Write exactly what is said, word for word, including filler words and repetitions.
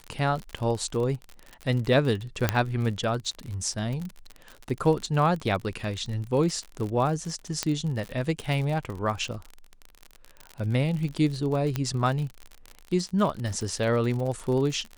Count Tolstoy endeavored to have him adjudged insane, the court denied the application and voiced the wisest decision that ever came out of Russia. A man who gives away his money is not necessarily more foolish